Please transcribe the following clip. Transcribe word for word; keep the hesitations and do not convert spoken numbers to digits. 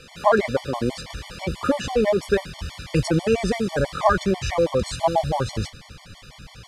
part of the funds, and crucially notes that it's amazing that a cartoon show about small horses